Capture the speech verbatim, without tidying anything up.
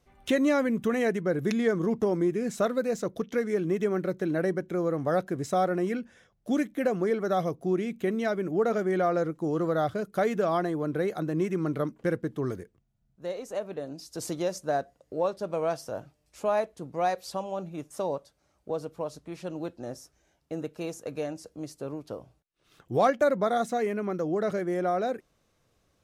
கென்யாவின் துணை அதிபர் வில்லியம் ரூட்டோ மீது சர்வதேச குற்றவியல் நீதிமன்றத்தில் நடைபெற்று வரும் வழக்கு விசாரணையில் குறுக்கிட முயல்வதாக கூறி கென்யாவின் ஊடகவியலாளருக்கு ஒருவராக கைது ஆணை ஒன்றை அந்த நீதிமன்றம் பிறப்பித்துள்ளது. There is evidence to suggest that Walter Barasa tried to bribe someone he thought was a prosecution witness in the case against Mister Ruto. Walter Barasa எனும் அந்த ஊடகவியலாளர்